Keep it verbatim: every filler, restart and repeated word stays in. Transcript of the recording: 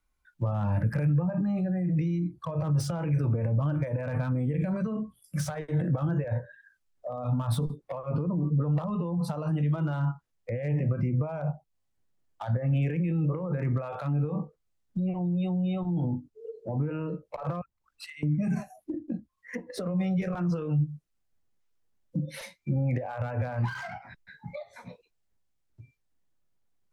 Wah, keren banget nih katanya di kota besar gitu, beda banget kayak daerah kami. Jadi kami tuh excited banget ya, eh, masuk tol itu tuh belum tahu tuh salahnya di mana. Eh tiba-tiba ada yang ngiringin bro dari belakang itu, nyung nyung nyung, mobil patroli suruh minggir langsung. Ini diarahkan.